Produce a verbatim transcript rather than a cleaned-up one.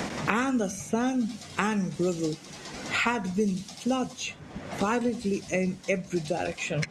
and the son and brother had been plunged violently in every direction.